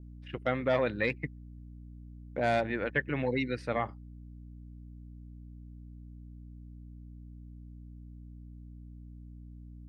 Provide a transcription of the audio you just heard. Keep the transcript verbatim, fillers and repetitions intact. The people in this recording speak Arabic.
شوفان بقى ولا ايه؟ فبيبقى شكله مريب الصراحة.